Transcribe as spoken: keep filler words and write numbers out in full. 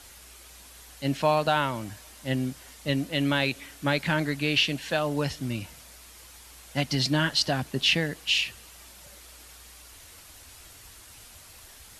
and fall down, and and, and my, my congregation fell with me. That does not stop the church.